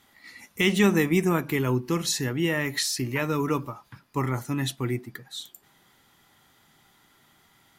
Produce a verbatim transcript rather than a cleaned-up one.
Ello debido a que el autor se había exiliado a Europa por razones políticas.